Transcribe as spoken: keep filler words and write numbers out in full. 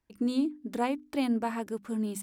drive train बाहागोफोरनि